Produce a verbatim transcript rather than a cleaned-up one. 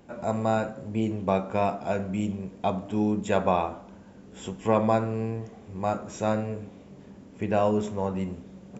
Ahmad Bin Bakar Bin Abdullah Jabbar Suratman Markasan Firdaus Nordin